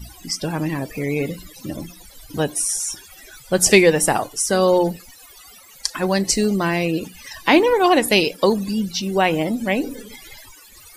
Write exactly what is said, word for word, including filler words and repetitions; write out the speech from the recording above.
You still haven't had a period? No. Let's let's figure this out. So I went to my, I never know how to say it, O B G Y N, right?